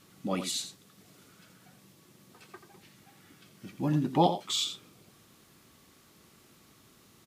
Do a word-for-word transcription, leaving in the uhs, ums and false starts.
mice. There's one in the box.